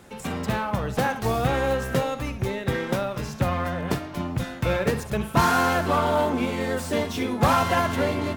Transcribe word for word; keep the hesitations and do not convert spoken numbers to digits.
Towers, that was the beginning of a start. But it's been five long years since you robbed that train.